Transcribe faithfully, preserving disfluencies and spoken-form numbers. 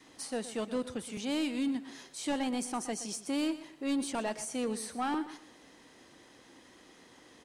sur d'autres sujets, une sur les naissances assistées, une sur l'accès aux soins.